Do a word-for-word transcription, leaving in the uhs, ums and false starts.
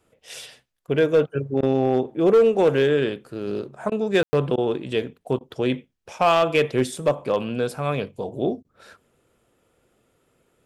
그래가지고 요런 거를 그 한국에서도 이제 곧 도입하게 될 수밖에 없는 상황일 거고